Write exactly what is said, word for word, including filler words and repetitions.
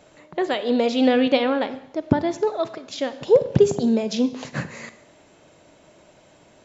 Just like imaginary then everyone like but there's no earthquake teacher can you please imagine